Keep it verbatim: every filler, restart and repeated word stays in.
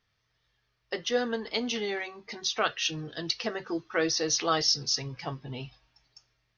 A German engineering, construction and chemical process licensing company.